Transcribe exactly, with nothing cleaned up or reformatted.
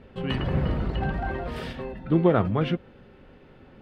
Donc voilà, moi je